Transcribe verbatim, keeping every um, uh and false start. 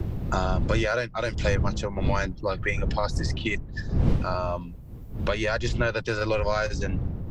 Um, but yeah, I don't I don't play much on my mind, like being a pastor's kid. Um, but yeah, I just know that there's a lot of eyes, and